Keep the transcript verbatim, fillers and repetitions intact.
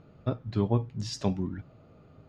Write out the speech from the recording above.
d'Europe d'Istanbul.